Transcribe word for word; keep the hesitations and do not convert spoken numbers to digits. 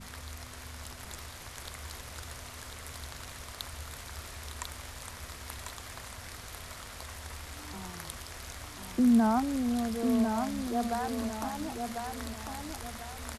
İnanmıyorum. İnanmıyorum. Ya ben, ya ben, ya ben.